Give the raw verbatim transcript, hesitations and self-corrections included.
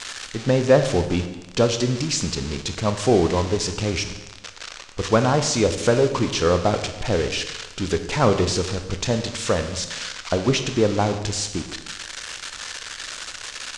It may therefore be judged indecent in me to come forward on this occasion. But when I see a fellow creature about to perish through the cowardice of her pretended friends, I wish to be allowed to speak.